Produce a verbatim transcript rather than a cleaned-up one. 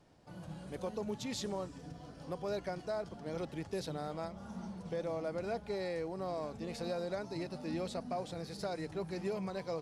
Me costó muchísimo no poder cantar porque me agarró tristeza nada más, pero la verdad que uno tiene que salir adelante y esto te dio esa pausa necesaria. Creo que Dios maneja los